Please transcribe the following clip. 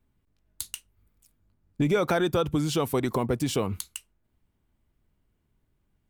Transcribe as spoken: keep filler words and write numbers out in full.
Di girl carry third position for di competition.